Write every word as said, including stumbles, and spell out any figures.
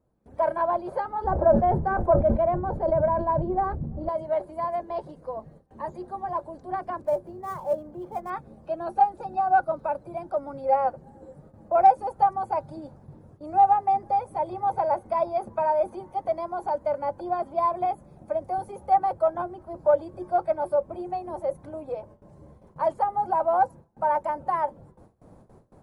Carnavalizamos la protesta porque queremos celebrar la vida y la diversidad de México, así como la cultura campesina e indígena que nos ha enseñado a compartir en comunidad. Por eso estamos aquí y nuevamente salimos a las calles para decir que tenemos alternativas viables frente a un sistema económico y político que nos oprime y nos excluye. Alzamos la voz para cantar: